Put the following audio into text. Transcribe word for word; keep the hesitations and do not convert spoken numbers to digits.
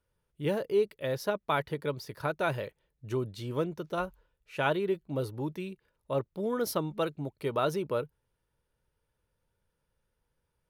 यह एक ऐसा पाठ्यक्रम सिखाता है जो जीवंतता, शारीरिक मज़बूती और पूर्ण संपर्क मुक्केबाजी पर